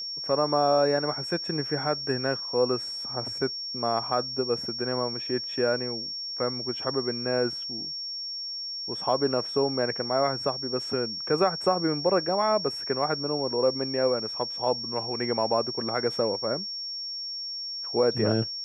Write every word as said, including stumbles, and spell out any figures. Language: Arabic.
فانا ما يعني ما حسيتش ان في حد هناك خالص، حسيت مع حد بس الدنيا ما مشيتش يعني، وفاهم ما كنتش حابب الناس و... واصحابي نفسهم يعني. كان معايا واحد صاحبي بس، كذا واحد صاحبي من بره الجامعه، بس كان واحد منهم اللي قريب مني قوي يعني، اصحاب صحاب بنروح ونيجي مع بعض كل حاجه سوا، فاهم؟ اخوات يعني. تمام.